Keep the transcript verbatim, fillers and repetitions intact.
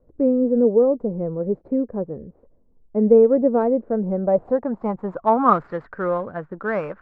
beings in the world to him were his two cousins, and they were divided from him by circumstances almost as cruel as the grave.